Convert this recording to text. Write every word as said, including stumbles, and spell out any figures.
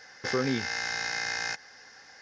Fernie